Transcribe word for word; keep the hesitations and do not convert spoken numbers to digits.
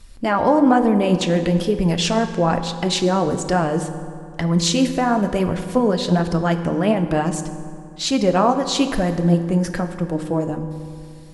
Now Old Mother Nature had been keeping a sharp watch, as she always does, and when she found that they were foolish enough to like the land best, she did all that she could to make things comfortable for them.